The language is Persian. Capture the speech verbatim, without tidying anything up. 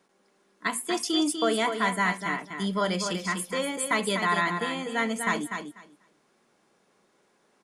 از سه چیز باید حذر کرد: دیوار شکسته، سگ درنده، زن صلیب.